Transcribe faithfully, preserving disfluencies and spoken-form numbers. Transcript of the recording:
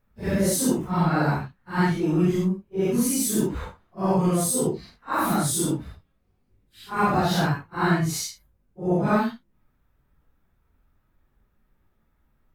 pepper soup, amala, and ewedu, egusi soup, ogbono soup, afan soup, abacha, and oba.